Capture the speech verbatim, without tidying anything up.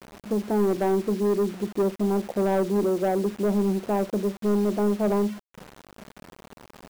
Sonradan kızı gidip yaşamak kolay değil, özellikle hani hiç arkadaşlarından falan